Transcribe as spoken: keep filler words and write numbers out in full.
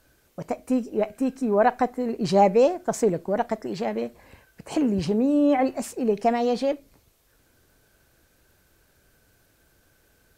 وتأتي يأتيك ورقة الإجابة، تصلك ورقة الإجابة بتحلي جميع الأسئلة كما يجب،